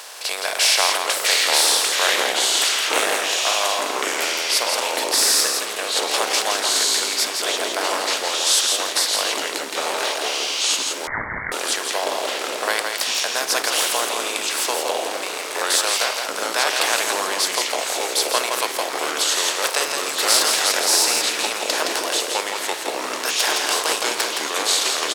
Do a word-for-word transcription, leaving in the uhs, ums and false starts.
making that shot in the face, right? And um, something you could sit, you know, the punchline could be something about sports, like, lose your ball, right? And that's like a funny football meme, so that, that category is football memes, funny football memes. But then you can still have that same meme template. The template